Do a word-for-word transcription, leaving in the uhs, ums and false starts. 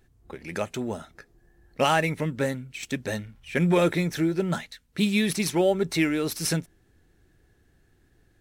quickly got to work. Gliding from bench to bench and working through the night, he used his raw materials to synthesize